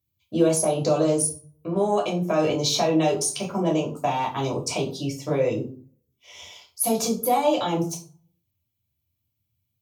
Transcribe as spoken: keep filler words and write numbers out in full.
U S A dollars. More info in the show notes. Click on the link there and it will take you through. So today I'm